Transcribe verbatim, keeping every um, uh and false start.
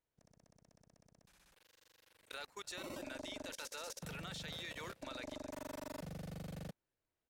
ರಘುಜರ್ ನದೀತಟದ ತೃಣಶಯ್ಯೆಯೊಳ್ ಮಲಗಿ